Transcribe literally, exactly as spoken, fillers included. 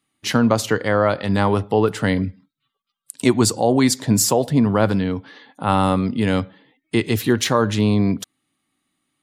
Churnbuster era and now with Bullet Train, it was always consulting revenue. Um, you know, if you're charging